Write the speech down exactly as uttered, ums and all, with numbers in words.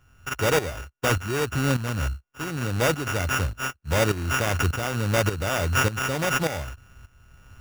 Getaway, plus European linen, premium luggage options, buttery soft Italian leather bags, and so much more.